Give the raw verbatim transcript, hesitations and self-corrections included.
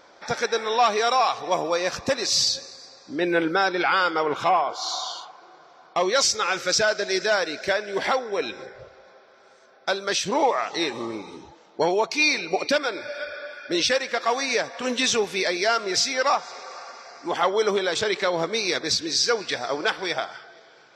يعتقد أن الله يراه وهو يختلس من المال العام والخاص، أو يصنع الفساد الإداري كأن يحول المشروع وهو وكيل مؤتمن من شركة قوية تنجزه في أيام يسيرة، يحوله إلى شركة وهمية باسم الزوجة أو نحوها